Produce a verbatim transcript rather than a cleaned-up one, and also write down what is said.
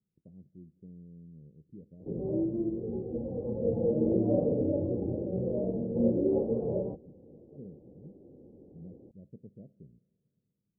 sponsored thing or, or P F F. And that's, that's a perception.